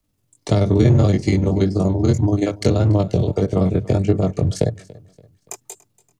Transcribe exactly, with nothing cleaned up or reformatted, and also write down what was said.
Darwin oedd un o wyddonwyr mwyaf dylanwadol y bedwaredd ganrif ar bymtheg.